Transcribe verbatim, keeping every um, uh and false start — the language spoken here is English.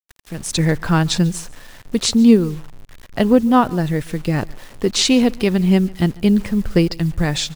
reference to her conscience, which knew and would not let her forget that she had given him an incomplete impression.